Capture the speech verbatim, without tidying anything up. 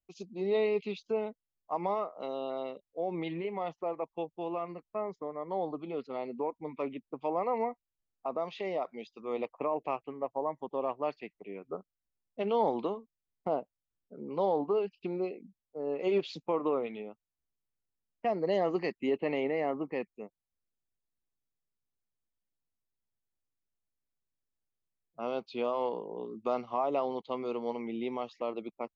disipline yetişti. Ama e, o milli maçlarda pohpohlandıktan sonra ne oldu biliyorsun, hani Dortmund'a gitti falan ama adam şey yapmıştı, böyle kral tahtında falan fotoğraflar çektiriyordu. E ne oldu? Ha, ne oldu? Şimdi e, Eyüpspor'da oynuyor. Kendine yazık etti, yeteneğine yazık etti. Evet ya, o- ben hala unutamıyorum onun milli maçlarda birkaç